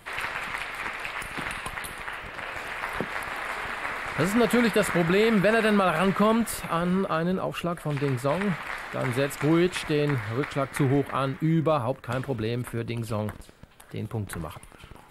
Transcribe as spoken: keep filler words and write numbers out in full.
Das ist natürlich das Problem, wenn er denn mal rankommt an einen Aufschlag von Ding Song, dann setzt Grujic den Rückschlag zu hoch an. Überhaupt kein Problem für Ding Song, den Punkt zu machen.